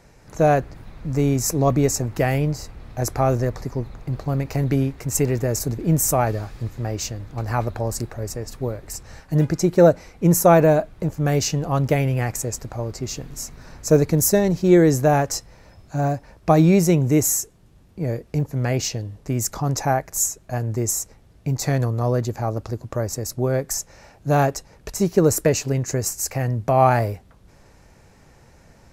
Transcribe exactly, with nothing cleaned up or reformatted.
that these lobbyists have gained as part of their political employment can be considered as sort of insider information on how the policy process works, and in particular insider information on gaining access to politicians. So the concern here is that uh, by using this you know, information, these contacts and this internal knowledge of how the political process works, that particular special interests can buy